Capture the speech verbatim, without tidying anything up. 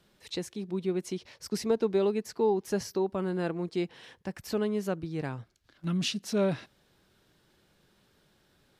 v Českých Budějovicích. Zkusíme tu biologickou cestu, pane Nermuti, tak co na ně zabírá? Na mšice